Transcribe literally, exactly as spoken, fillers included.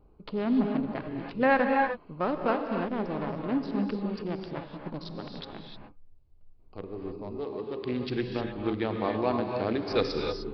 Ken mechanikerlikler va partiyalar a'zolari bilan so'nggi o'zgarishlar haqida suhbatlashdi. Qirg'izistonda o'ta qiyinchilik bilan tuzilgan parlament koalitsiyasi